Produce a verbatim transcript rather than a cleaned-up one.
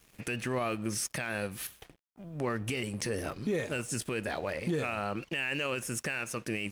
the drugs kind of were getting to him. Yeah. Let's just put it that way. Yeah. Um, now I know this is kind of something they